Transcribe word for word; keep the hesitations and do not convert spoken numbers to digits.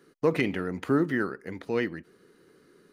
Looking to improve your employee retention?